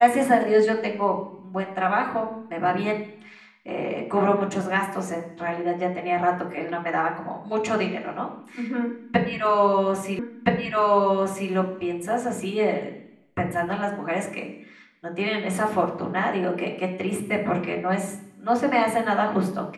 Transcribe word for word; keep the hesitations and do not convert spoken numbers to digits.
Gracias a Dios yo tengo un buen trabajo, me va bien, eh, cubro muchos gastos, en realidad ya tenía rato que él no me daba como mucho dinero, ¿no? Ujú. Pero si, pero si lo piensas así, eh, pensando en las mujeres que no tienen esa fortuna, digo que qué triste porque no es, no se me hace nada justo